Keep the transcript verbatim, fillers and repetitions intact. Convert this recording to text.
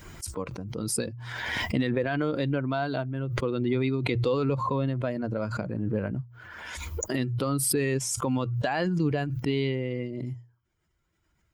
transporta. Entonces, en el verano es normal, al menos por donde yo vivo, que todos los jóvenes vayan a trabajar en el verano. Entonces, como tal, durante